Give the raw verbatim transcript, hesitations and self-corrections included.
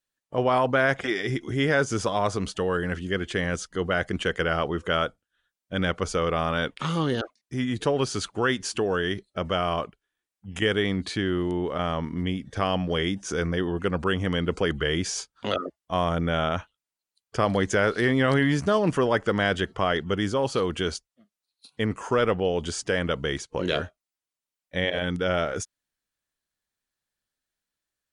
a while back. He, he has this awesome story, and if you get a chance, go back and check it out. We've got an episode on it. Oh, yeah. He, he told us this great story about getting to um, meet Tom Waits, and they were going to bring him in to play bass yeah. on uh, Tom Waits. And, you know, he's known for like the magic pipe, but he's also just incredible, just stand-up bass player. Yeah. And uh,